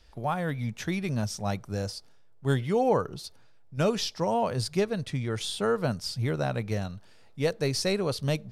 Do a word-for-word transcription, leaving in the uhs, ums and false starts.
Why are you treating us like this? We're yours. No straw is given to your servants. Hear that again. Yet they say to us, make